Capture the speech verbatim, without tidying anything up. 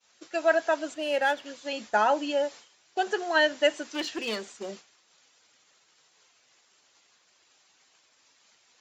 porque agora estavas em Erasmus em Itália. Conta-me lá dessa tua experiência.